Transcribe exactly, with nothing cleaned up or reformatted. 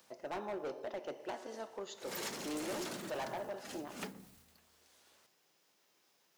El que va molt bé per aquest plat és el costum, millor de la part del final.